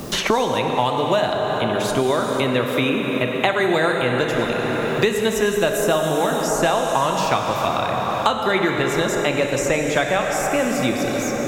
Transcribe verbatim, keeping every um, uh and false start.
Strolling on the web, in your store, in their feed, and everywhere in between. Businesses that sell more sell on Shopify. Upgrade your business and get the same checkout Skims uses.